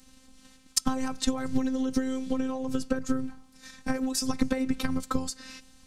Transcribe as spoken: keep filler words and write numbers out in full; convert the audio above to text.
I have two, I have one in the living room, one in Oliver's bedroom. It looks like a baby cam, of course.